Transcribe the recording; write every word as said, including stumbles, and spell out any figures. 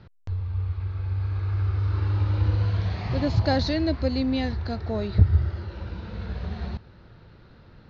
расскажи на полимер какой